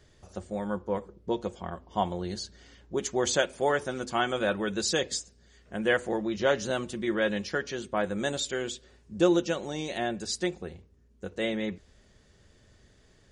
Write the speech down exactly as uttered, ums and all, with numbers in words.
the former book, book of homilies, which were set forth in the time of Edward the Sixth, and therefore we judge them to be read in churches by the ministers diligently and distinctly, that they may